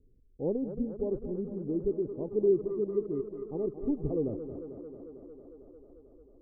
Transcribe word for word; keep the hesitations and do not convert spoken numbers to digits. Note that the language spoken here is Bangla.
অনেকদিন পর সমিতির বৈঠকে সকলে এসেছেন দেখে আমার খুব ভালো লাগছে।